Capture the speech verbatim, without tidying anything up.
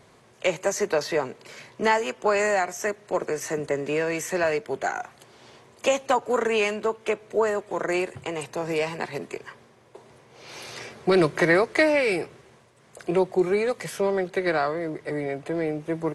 esta situación. Nadie puede darse por desentendido, dice la diputada. ¿Qué está ocurriendo? ¿Qué puede ocurrir en estos días en Argentina? Bueno, creo que lo ocurrido, que es sumamente grave, evidentemente, porque